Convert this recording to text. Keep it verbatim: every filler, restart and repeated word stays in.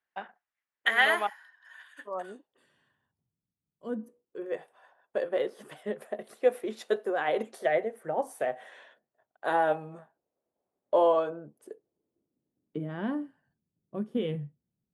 Äh? Und wel welcher Fisch hat nur eine kleine Flosse? Ähm, und Ja, okay.